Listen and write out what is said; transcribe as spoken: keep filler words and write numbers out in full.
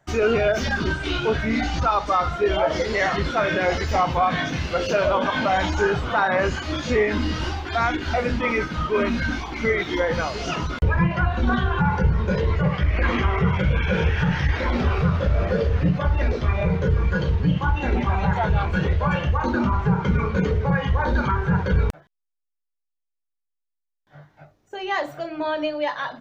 Hier op die Starbucks zitten we in die solidarity car park. We're selling off appliances, tires, chains, and everything is going crazy right now. So yes, good morning. We are at